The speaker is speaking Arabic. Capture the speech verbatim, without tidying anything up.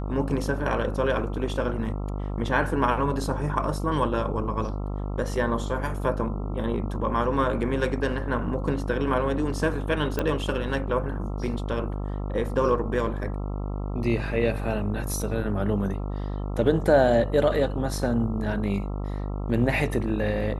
ممكن يسافر على ايطاليا على طول يشتغل هناك. مش عارف المعلومه دي صحيحه اصلا ولا ولا غلط، بس يعني لو صحيح فتم يعني تبقى معلومه جميله جدا ان احنا ممكن نستغل المعلومه دي ونسافر فعلا ايطاليا ونشتغل هناك لو احنا حابين نشتغل آه، في دوله اوروبيه ولا حاجه. دي حقيقة فعلا انها تستغل المعلومة دي. طب انت ايه رأيك مثلا يعني من ناحية ال-